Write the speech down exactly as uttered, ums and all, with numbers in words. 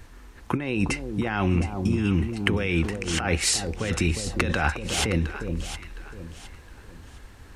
Gwneud, iawn, un, dweud, llais, wedi, gyda, llyn.